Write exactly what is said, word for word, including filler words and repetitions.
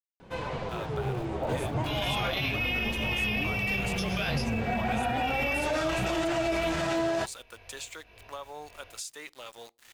At the district level, at the state level,